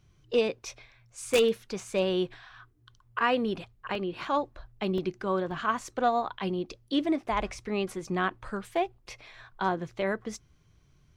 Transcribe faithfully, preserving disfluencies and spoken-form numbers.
it safe to say, I need I need help, I need to go to the hospital, I need to, even if that experience is not perfect, uh, the therapist